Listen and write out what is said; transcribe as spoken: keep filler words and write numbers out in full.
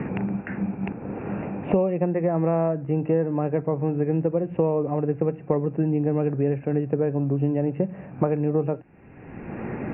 So এখান থেকে আমরা জিঙ্কের মার্কেট পারফরমেন্স দেখে নিতে পারি। সো আমরা দেখতে পাচ্ছি পরবর্তী দিন জিঙ্কের মার্কেট বিয়ার ট্রেন্ডে যেতে পারে, এখন দুজন জানিয়েছে মার্কেট নিউট্রাল থাকছে।